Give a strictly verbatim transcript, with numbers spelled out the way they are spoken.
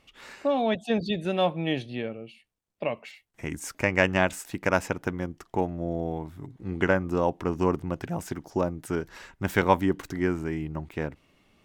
São oitocentos e dezanove milhões de euros. Trocos. É isso. Quem ganhar se ficará certamente como um grande operador de material circulante na ferrovia portuguesa e não quer